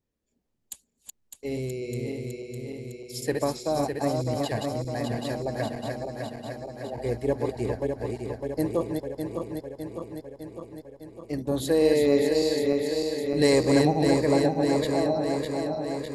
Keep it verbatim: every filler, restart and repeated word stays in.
eh, se pasa a enmechar, a enmechar la carne, como que tira por tira. Entonces, entonces le ponemos como que la